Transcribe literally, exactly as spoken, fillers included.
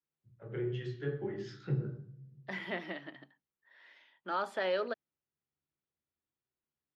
Aprendi isso depois. Nossa, eu